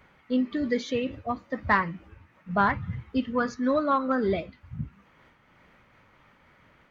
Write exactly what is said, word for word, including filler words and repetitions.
into the shape of the pan, but it was no longer lead.